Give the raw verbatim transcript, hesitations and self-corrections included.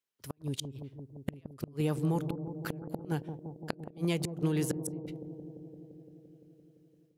вонючий!» Рявкнул я в морду дракона, когда меня дернули за цепь.